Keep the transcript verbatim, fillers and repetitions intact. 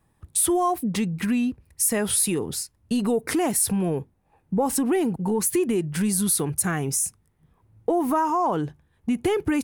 twelve degree Celsius. E go clear small, but rain go still dey drizzle sometimes. Overall, the temperature